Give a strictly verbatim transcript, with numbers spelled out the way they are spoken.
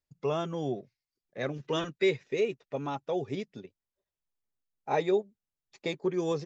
plano, era um plano perfeito para matar o Hitler. Aí eu fiquei curioso